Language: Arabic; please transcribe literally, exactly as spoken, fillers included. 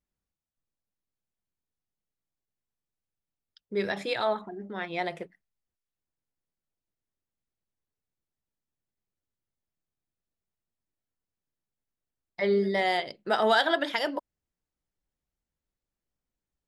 بيبقى فيه اه حاجات معينة كده. ال... ما هو اغلب الحاجات